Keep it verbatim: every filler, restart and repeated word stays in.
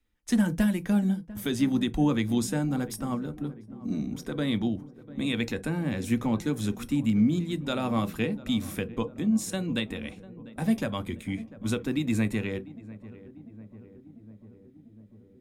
Tu sais, dans le temps à l'école, là, vous faisiez vos dépôts avec vos scènes dans la petite enveloppe. Là. Hum, c'était bien beau. Mais avec le temps, ce vieux compte-là vous a coûté des milliers de dollars en frais, puis vous ne faites pas une scène d'intérêt. Avec la banque Q, vous obtenez des intérêts